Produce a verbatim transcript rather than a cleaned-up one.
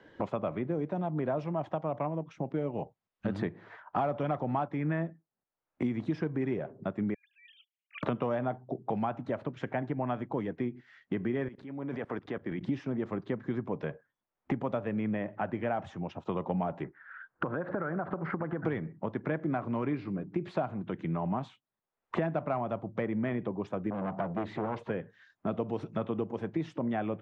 από αυτά τα βίντεο ήταν να μοιράζομαι αυτά τα πράγματα που χρησιμοποιώ εγώ. Έτσι. Mm-hmm. Άρα το ένα κομμάτι είναι η δική σου εμπειρία. Να την αυτό είναι το ένα κομμάτι και αυτό που σε κάνει και μοναδικό. Γιατί η εμπειρία δική μου είναι διαφορετική από τη δική σου, είναι διαφορετική από οποιοδήποτε. Τίποτα δεν είναι αντιγράψιμο σε αυτό το κομμάτι. Το δεύτερο είναι αυτό που σου είπα και πριν. Ότι πρέπει να γνωρίζουμε τι ψάχνει το κοινό μας, ποια είναι τα πράγματα που περιμένει τον Κωνσταντίνο να απαντήσει, ώστε να τον τοποθετήσει στο μυαλό του